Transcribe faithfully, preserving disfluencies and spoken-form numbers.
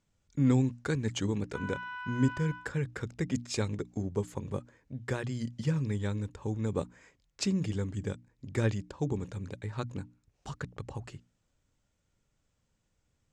ꯅꯣꯡ ꯀꯟꯅ ꯆꯨꯕ ꯃꯇꯝꯗ ꯃꯤꯇꯔ ꯈꯔꯈꯛꯇꯒꯤ ꯆꯥꯡꯗ ꯎꯕ ꯐꯪꯕ ꯒꯥꯔꯤ ꯌꯥꯡꯅ ꯌꯥꯡꯅ ꯊꯧꯅꯕ ꯆꯤꯡꯒꯤ ꯂꯝꯕꯤꯗ ꯒꯥꯔꯤ ꯊꯧꯕ ꯃꯇꯝꯗ ꯑꯩꯍꯥꯛꯅ ꯄꯥꯈꯠꯄ ꯐꯥꯎꯈꯤ ꯫